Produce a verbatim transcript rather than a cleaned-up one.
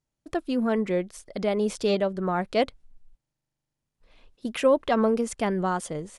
a few hundreds at any state of the market. He groped among his canvases.